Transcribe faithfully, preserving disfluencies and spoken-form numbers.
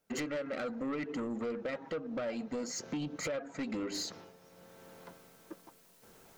Legend and Alboreto were backed up by the Speed Trap figures.